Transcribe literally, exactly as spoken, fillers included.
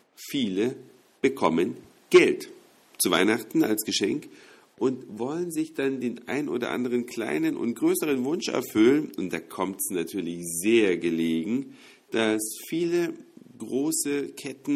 viele bekommen Geld zu Weihnachten als Geschenk und wollen sich dann den ein oder anderen kleinen und größeren Wunsch erfüllen. Und da kommt es natürlich sehr gelegen, dass viele große Ketten